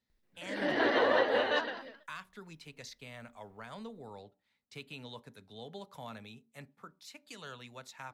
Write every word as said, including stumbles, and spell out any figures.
And after we take a scan around the world, taking a look at the global economy and particularly what's happening